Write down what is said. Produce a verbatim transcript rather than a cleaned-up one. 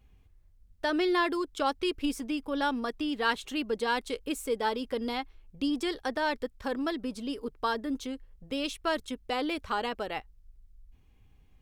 तमिलनाडु चौत्ती फीसदी कोला मती राश्ट्री बजार च हिस्सेदारी कन्नै डीजल अधारत थर्मल बिजली उत्पादन च देश भर च पैह्‌ले थाह्‌रै पर ऐ।